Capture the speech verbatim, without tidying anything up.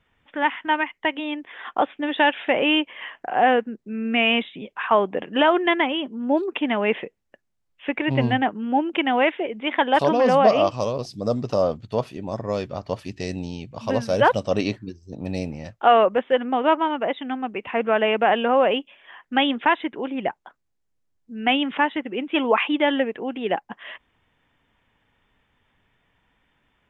اصل احنا محتاجين، اصل مش عارفة ايه. آه ماشي حاضر، لو ان انا ايه ممكن اوافق. فكرة ان مم. انا ممكن اوافق دي خلتهم اللي خلاص هو بقى، ايه. خلاص ما دام بتا... بتوافقي مرة يبقى هتوافقي تاني، يبقى خلاص عرفنا بالظبط. طريقك بز- منين يعني. اه بس الموضوع بقى ما بقاش ان هم بيتحايلوا عليا بقى اللي هو ايه. ما ينفعش تقولي لا، ما ينفعش تبقي انتي الوحيدة اللي بتقولي لا.